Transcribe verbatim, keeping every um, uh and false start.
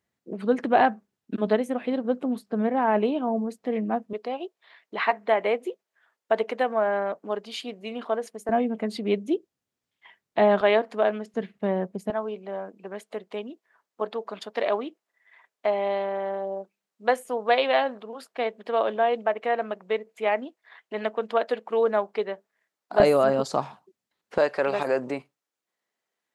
وفضلت بقى المدرس الوحيد اللي فضلت مستمرة عليه هو مستر الmath بتاعي لحد إعدادي، بعد كده ما ما رضيش يدّيني خالص في ثانوي ما كانش بيدّي، آآ غيّرت بقى المستر في في ثانوي ل لمستر تاني برضه كان شاطر أوي، آآ بس وباقي بقى الدروس كانت بتبقى online بعد كده لمّا كبرت يعني، لإن كنت وقت الكورونا وكده، بس أيوه، ما أيوه كنت صح، فاكر بس. الحاجات دي.